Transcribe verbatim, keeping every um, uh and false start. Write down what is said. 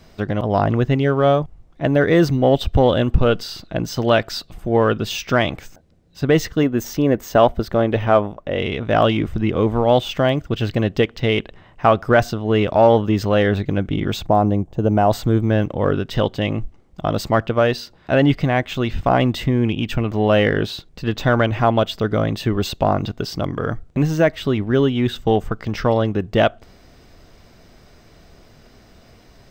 they're going to align within your row. And there is multiple inputs and selects for the strength. So basically the scene itself is going to have a value for the overall strength, which is going to dictate how aggressively all of these layers are going to be responding to the mouse movement or the tilting on a smart device. And then you can actually fine-tune each one of the layers to determine how much they're going to respond to this number. And this is actually really useful for controlling the depth